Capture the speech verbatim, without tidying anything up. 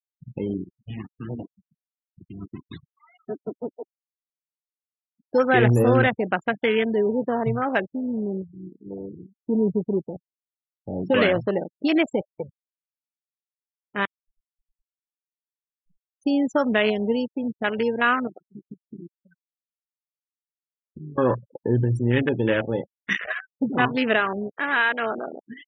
Todas las horas que pasaste viendo dibujitos animados al fin tienen su fruto. Yo leo, yo leo. ¿Quién es este? Ah, Simpson, Brian Griffin, Charlie Brown. No, el presentimiento que le agarré. Charlie Brown. Ah, no, no, no.